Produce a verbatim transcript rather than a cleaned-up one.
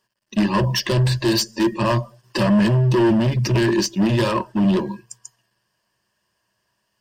Die Hauptstadt des Departamento Mitre ist Villa Unión.